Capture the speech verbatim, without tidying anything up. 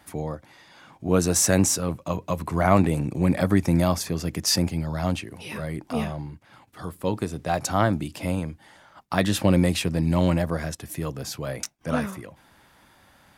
for was a sense of, of, of grounding when everything else feels like it's sinking around you, yeah. right? Yeah. Um, her focus at that time became, I just want to make sure that no one ever has to feel this way that wow. I feel.